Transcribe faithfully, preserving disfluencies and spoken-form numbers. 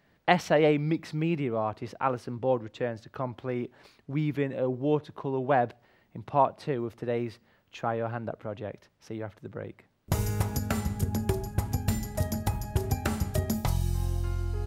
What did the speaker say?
S I A mixed media artist Alison Board returns to complete weaving a watercolour web in part two of today's Try Your Hand At project. See you after the break.